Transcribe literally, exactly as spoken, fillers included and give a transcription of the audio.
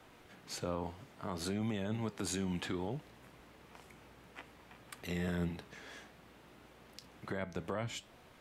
So I'll zoom in with the zoom tool and grab the brush